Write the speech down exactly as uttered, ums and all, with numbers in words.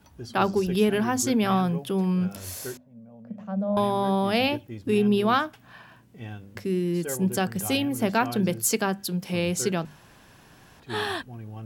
라고 이해를 하시면 좀 그 단어의 의미와 그 진짜 그 쓰임새가 좀 매치가 좀 되시려.